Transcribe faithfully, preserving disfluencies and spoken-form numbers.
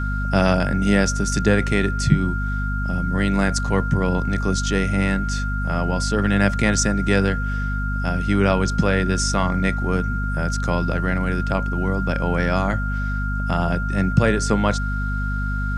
uh, and he asked us to dedicate it to uh, Marine Lance Corporal Nicholas J. Hand. Uh, while serving in Afghanistan together, uh, he would always play this song, Nick would. Uh, it's called I Ran Away to the Top of the World by O A R, uh, and played it so much